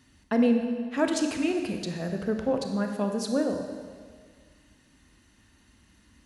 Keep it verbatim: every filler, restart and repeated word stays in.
I mean, how did he communicate to her the purport of my father's will?